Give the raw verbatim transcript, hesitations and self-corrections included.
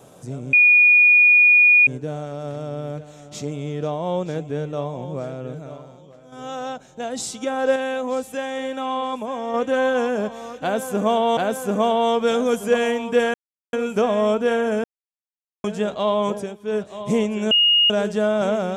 زیدن شیران دلاور لشگر حسین آماده، اصحاب اصحاب حسین دل داده، موج عاطفه این رجب